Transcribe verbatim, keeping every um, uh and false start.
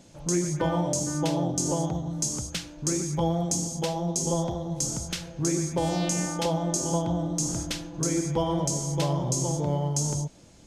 Reborn, born, born. Reborn, born, born. Reborn, born, born. Reborn, born, born.